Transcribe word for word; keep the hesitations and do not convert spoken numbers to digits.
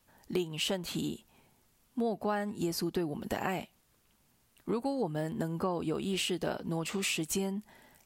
领圣体，默观耶稣对我们的爱。如果我们能够有意识地挪出时间，